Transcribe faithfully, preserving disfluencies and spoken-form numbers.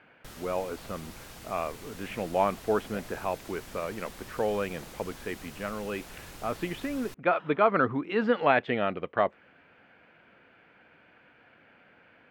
as well as some uh, additional law enforcement to help with, uh, you know, patrolling and public safety generally. Uh, so you're seeing the, go- the governor who isn't latching onto the prop